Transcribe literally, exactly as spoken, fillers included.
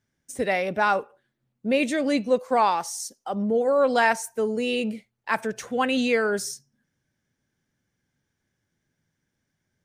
today about Major League Lacrosse, uh, more or less the league after twenty years